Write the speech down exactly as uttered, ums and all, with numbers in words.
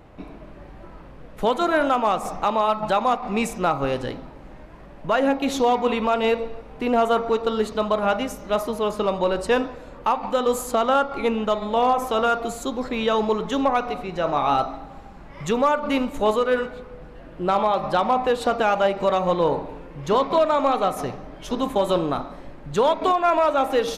ফজরের নামাজ আমার জামাত মিস না হয়ে যায়। বাইহাকি সোয়াবুল ইমানের তিন হাজার পঁয়তাল্লিশ নম্বর হাদিস, রাসূল সাল্লাল্লাহু আলাইহি ওয়াসাল্লাম বলেছেন, আফদালুস সালাত ইনদাল্লাহ সালাতুস সুবহি ইয়াউমুল জুমআতি ফি জামাআত। জুমার দিন ফজরের নামাজ জামাতের সাথে আদায় করা হলো যত নামাজ আছে, শুধু ফজর না, যত নামাজ আছে